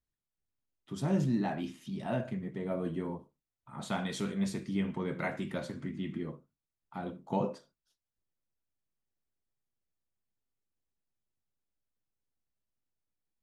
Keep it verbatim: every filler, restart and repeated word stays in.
¿Tú sabes la viciada que me he pegado yo, o sea, en eso, en ese tiempo de prácticas en principio, al C O D?